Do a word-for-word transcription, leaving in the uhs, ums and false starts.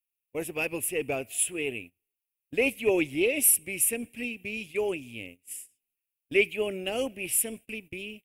What does the Bible say about swearing? Let your yes be simply be your yes. Let your no be simply be